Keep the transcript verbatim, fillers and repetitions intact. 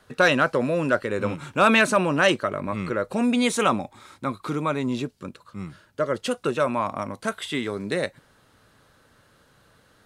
たいなと思うんだけれども、うん、ラーメン屋さんもないから真っ暗、うん、コンビニすらもなんか車でにじゅっぷんとか、うん、だからちょっとじゃあまあ、あのタクシー呼んで